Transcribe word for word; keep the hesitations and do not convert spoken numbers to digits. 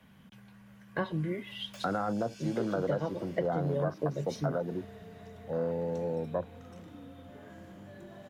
أربوست. انا عن نفسي يوم المدرسي كنت يعني بصحى الصبح بدري، أه بفطر